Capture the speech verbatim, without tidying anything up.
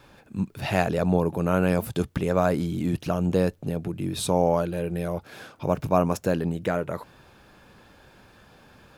härliga morgonar när jag fått uppleva i utlandet, när jag bodde i U S A eller när jag har varit på varma ställen i Garda.